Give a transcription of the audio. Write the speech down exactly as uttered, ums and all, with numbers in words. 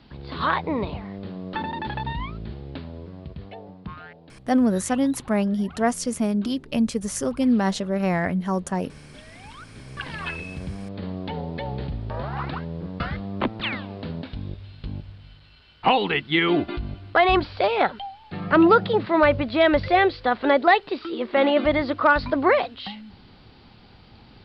It's hot in there. Then with a sudden spring, he thrust his hand deep into the silken mesh of her hair and held tight. Hold it, you! My name's Sam. I'm looking for my Pajama Sam stuff, and I'd like to see if any of it is across the bridge.